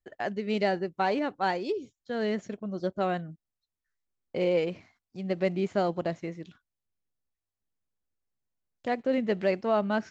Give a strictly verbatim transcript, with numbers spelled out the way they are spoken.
ah, de- mira, de país a país, yo debe ser cuando ya estaban eh, independizados, por así decirlo. ¿Qué actor interpretó a Max